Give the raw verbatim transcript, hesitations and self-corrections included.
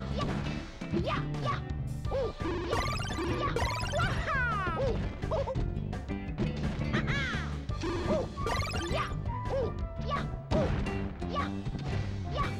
Yeah, yeah. Ooh, yeah, yeah. Waha! Ooh, ooh. Aha! Ooh, yeah. Ooh, yeah. Ooh, yeah. Yeah.